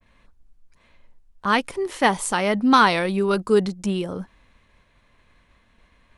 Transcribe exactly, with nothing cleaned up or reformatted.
I confess I admire you a good deal.